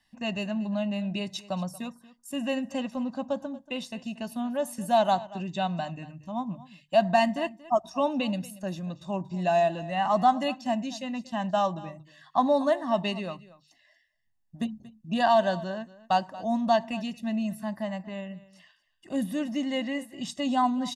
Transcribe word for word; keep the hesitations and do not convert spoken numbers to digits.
dedim. Bunların dedim bir açıklaması yok. Siz dedim telefonu kapatın. beş dakika sonra sizi arattıracağım ben dedim. Tamam mı? Ya ben direkt patron benim stajımı torpille ayarladı. Yani adam direkt kendi iş yerine kendi aldı beni. Ama onların haberi yok. Bir, bir aradı. Bak on dakika geçmedi insan kaynakları. Özür dileriz işte yanlış